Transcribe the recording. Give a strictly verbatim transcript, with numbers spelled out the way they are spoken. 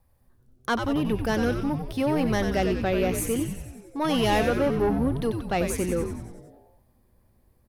আপুনি দোকানত মোক কিয় ইমান গালি পাৰি আছিল? মই ইয়াৰ বাবে বহুত দুখ পাইছিলোঁ।